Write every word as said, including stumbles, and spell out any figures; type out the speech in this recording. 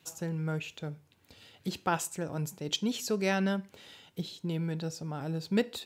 basteln möchte. Ich bastel on stage nicht so gerne. Ich nehme das immer alles mit